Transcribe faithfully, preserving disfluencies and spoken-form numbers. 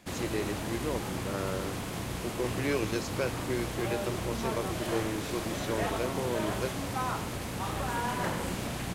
C'est les, les plus longs. Euh, pour conclure, j'espère que, que l'État français va trouver une solution vraiment, une vraie